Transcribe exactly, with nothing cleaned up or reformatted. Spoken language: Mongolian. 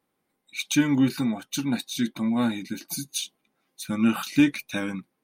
Хичээнгүйлэн учир начрыг тунгаан хэлэлцэж сонирхлыг тавина.